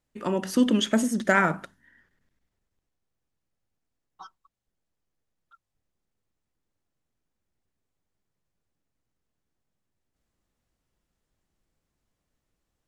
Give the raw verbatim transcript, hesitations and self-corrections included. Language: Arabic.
يبقى مبسوط ومش حاسس بتعب.